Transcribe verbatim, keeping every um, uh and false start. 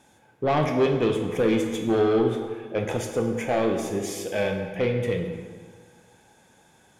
Large windows replaced walls and custom trellises and painting.